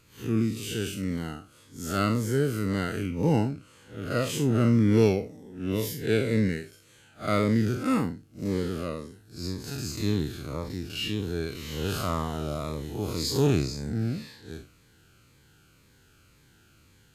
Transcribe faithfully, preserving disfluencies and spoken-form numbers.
מהזה ומהעלבון, הוא גם לא, לא אמת על המדעם. זה תזכיר לי, קראתי את השיר דבריך על הרוח ההיסטורי הזה.